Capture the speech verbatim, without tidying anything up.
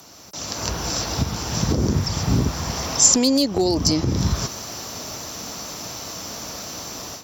смени голди